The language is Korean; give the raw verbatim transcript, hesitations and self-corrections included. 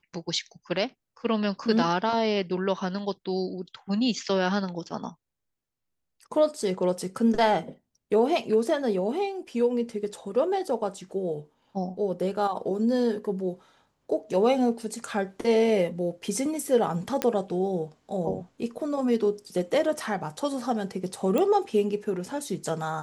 보고 싶고 그래? 그러면 그 응? 나라에 놀러 가는 것도 우리 돈이 있어야 하는 거잖아. 그렇지, 그렇지. 근데 여행, 요새는 여행 비용이 되게 저렴해져가지고, 어, 어, 내가 어느, 그 뭐, 꼭 여행을 굳이 갈 때, 뭐, 비즈니스를 안 타더라도, 어, 어, 이코노미도 이제 때를 잘 맞춰서 사면 되게 저렴한 비행기 표를 살 수 있잖아.